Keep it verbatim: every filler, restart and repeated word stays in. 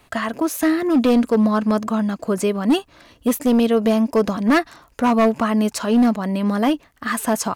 कारको सानो डेन्टको मर्मत गर्न खोजेँ भने यसले मेरो ब्याङ्कको धनमा प्रभाव पार्ने छैन भन्ने मलाई आशा छ।